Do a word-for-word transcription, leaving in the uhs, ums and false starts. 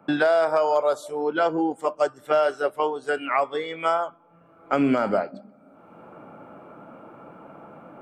الله ورسوله فقد فاز فوزا عظيما. أما بعد،